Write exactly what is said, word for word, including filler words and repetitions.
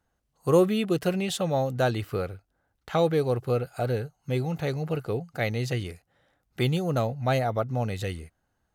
रबी बोथोरनि समाव दालिफोर, थाव बेगरफोर आरो मैगं-थाइगंफोरखौ गायनाय जायो, बेनि उनाव माइ आबाद मावनाय जायो।